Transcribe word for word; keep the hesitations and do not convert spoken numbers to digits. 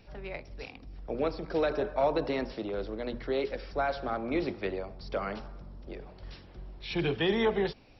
of your experience. Well, once we've collected all the dance videos, we're going to create a flash mob music video starring you. Shoot a video of yourself